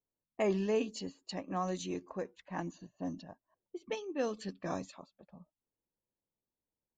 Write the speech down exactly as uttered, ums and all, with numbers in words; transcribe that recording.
A latest technology-equipped cancer center is being built at Guy's Hospital.